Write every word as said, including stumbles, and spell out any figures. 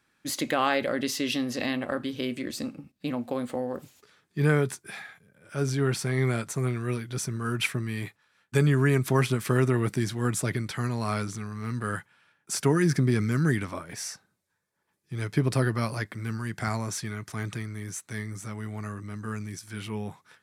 to guide our decisions and our behaviors and, you know, going forward. You know, it's, as you were saying that, something really just emerged from me. Then you reinforced it further with these words like internalize and remember. Stories can be a memory device. You know, people talk about like memory palace, you know, planting these things that we want to remember in these visual